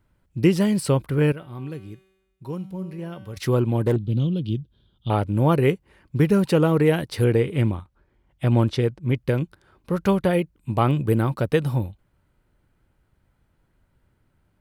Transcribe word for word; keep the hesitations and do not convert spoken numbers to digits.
Design software ᱟᱢ ᱞᱟᱹᱜᱤᱫ ᱜᱚᱱᱯᱚᱧ ᱨᱮᱭᱟᱜ ᱵᱷᱟᱨᱪᱩᱟᱞ ᱢᱚᱰᱮᱞ ᱵᱮᱱᱟᱣ ᱞᱟᱹᱜᱤᱫ ᱟᱨ ᱱᱚᱣᱟᱨᱮ ᱵᱤᱰᱟᱹᱣ ᱪᱟᱞᱟᱣ ᱨᱮᱭᱟᱜ ᱪᱷᱟᱹᱲ ᱮ ᱮᱢᱟ, ᱮᱢᱚᱱᱪᱮᱫ ᱢᱤᱫᱴᱟᱝ ᱯᱨᱳᱴᱳᱴᱟᱭᱤᱯ ᱵᱟᱝ ᱵᱮᱱᱟᱣ ᱠᱟᱛᱮᱫ ᱦᱚᱸ ᱾